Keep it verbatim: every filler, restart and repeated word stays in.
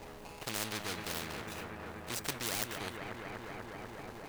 Commander Doug This could be accurate.